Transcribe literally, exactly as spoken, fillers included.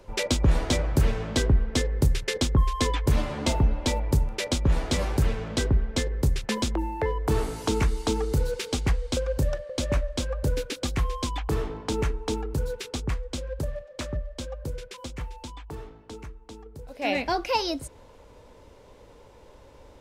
Okay. Okay, it's...